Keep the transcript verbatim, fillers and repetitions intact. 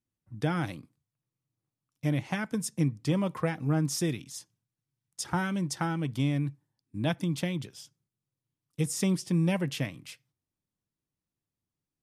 dying. And it happens in Democrat-run cities. Time and time again, nothing changes. It seems to never change.